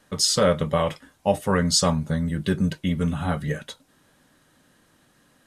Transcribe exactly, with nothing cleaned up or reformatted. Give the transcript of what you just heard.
It's said about offering something you didn't even have yet.